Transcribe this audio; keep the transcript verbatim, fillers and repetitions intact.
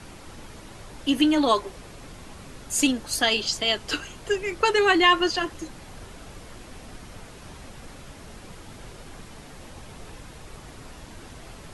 E vinha logo cinco, seis, sete, oito. Quando eu olhava já...